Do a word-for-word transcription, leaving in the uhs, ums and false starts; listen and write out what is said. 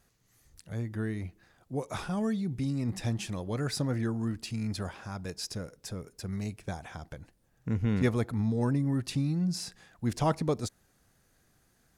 I agree. What, how are you being intentional? What are some of your routines or habits to to to make that happen? Mm-hmm. Do you have like morning routines? We've talked about this.